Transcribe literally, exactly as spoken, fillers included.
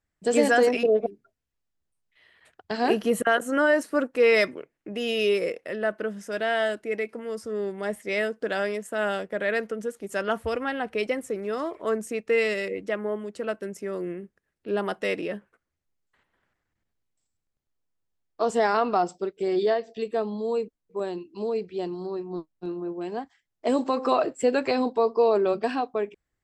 Entonces Quizás, estoy y, entre... y Ajá. quizás no es porque di, la profesora tiene como su maestría y doctorado en esa carrera, entonces quizás la forma en la que ella enseñó o en sí te llamó mucho la atención la materia. O sea, ambas, porque ella explica muy buen, muy bien, muy, muy, muy, muy buena. Es un poco, siento que es un poco loca porque